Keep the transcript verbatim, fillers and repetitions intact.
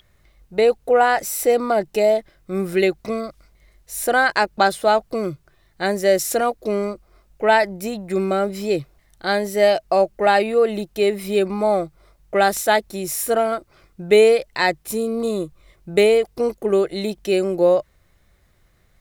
Bekula semakɛ nvlɛkun sran akpasuakun anzɛ srankun kula di djuma vie anzɛ ɔkula yo like vie mɔ kula saki sran be atini be kunklo like ngɔ.